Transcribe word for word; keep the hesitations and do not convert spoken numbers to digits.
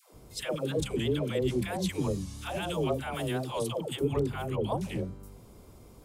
sẽ có thểជំនាញដើម្បីរៀបការជាមួយហើយអនុវត្តតាមអាជ្ញាធរសុខភាពមូលដ្ឋានរបស់អ្នក